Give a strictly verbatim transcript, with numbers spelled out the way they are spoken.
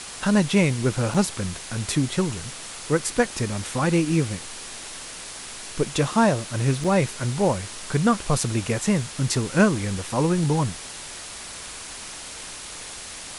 Hannah Jane, with her husband and two children, were expected on Friday evening. But Jehiel and his wife and boy could not possibly get in until early in the following morning.